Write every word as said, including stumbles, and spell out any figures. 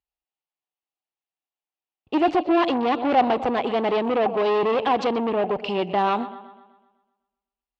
Ithatũ kwa inya kura maita na igana rĩa mĩrongo ĩrĩ anja nĩ mĩrongo kenda.